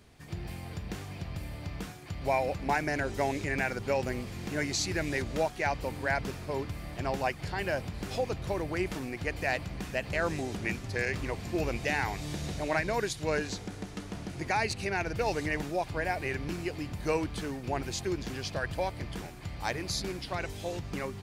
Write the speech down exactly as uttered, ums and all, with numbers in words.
While my men are going in and out of the building, you know, you see them, they walk out, they'll grab the coat, and they'll like kind of pull the coat away from them to get that, that air movement to, you know, cool them down. And what I noticed was the guys came out of the building and they would walk right out and they'd immediately go to one of the students and just start talking to him. I didn't see him try to pull, you know,